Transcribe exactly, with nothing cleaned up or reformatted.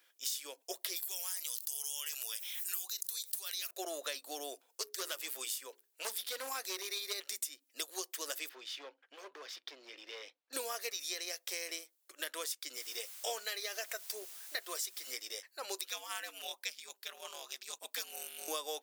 icio ukiigua wanyotorwo rimwe no gitwa itua ria kuruga iguru utue thabibu icio muthike ni wagiririire nditi niguo utue thabibu icio no ndwacikinyirire ni wageririe ria keri na ndwacikinyirire ona ria gatatu na ndwacikinyirire na muthika ware moke hiukerwo no githio ukeng'ung'uaga